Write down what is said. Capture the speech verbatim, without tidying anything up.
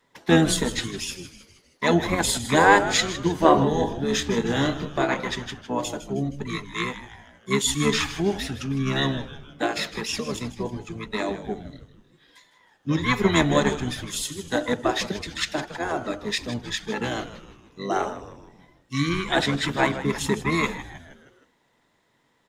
É o resgate do valor do Esperanto para que a gente possa compreender esse esforço de união das pessoas em torno de um ideal comum. No livro Memórias de um Suicida é bastante destacado a questão do Esperanto lá. E a gente vai perceber